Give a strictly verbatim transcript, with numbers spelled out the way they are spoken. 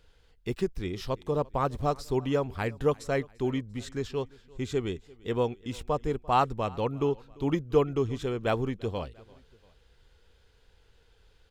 এক্ষেত্রে শতকরা পাঁচ ভাগ সোডিয়াম হাইড্রক্সাইড তড়িৎবিশ্লেষ্য হিসেবে এবং ইস্পাতের পাত বা দণ্ড তড়িৎদণ্ড হিসেবে ব্যবহৃত হয়